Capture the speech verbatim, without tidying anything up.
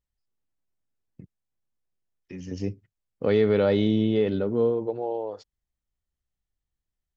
Sí, sí, sí. Oye, pero ahí el loco, ¿cómo